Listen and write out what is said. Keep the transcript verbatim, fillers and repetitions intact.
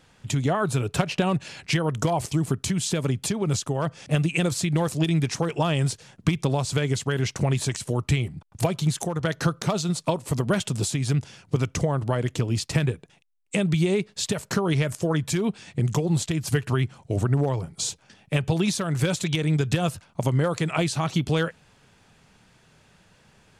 Two yards and a touchdown. Jared Goff threw for two seventy-two in the score, and the N F C North leading Detroit Lions beat the Las Vegas Raiders twenty-six fourteen. Vikings quarterback Kirk Cousins out for the rest of the season with a torn right Achilles tendon. N B A, Steph Curry had forty-two in Golden State's victory over New Orleans. And police are investigating the death of American ice hockey player